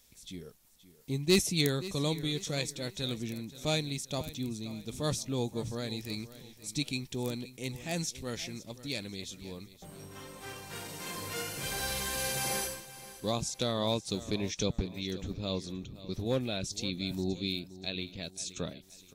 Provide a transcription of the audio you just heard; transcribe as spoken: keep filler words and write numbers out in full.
next year. In this year, Columbia TriStar Television finally stopped using the first logo for anything, sticking to an enhanced version of the animated one. Rockstar also finished up in the year two thousand with one last T V movie, Alley Cat Strikes.